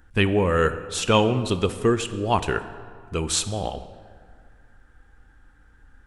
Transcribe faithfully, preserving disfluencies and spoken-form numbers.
They were stones of the first water, though small.